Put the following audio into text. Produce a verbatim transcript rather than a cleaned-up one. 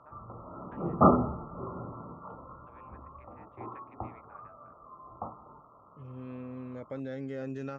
अपन जाएंगे अंजना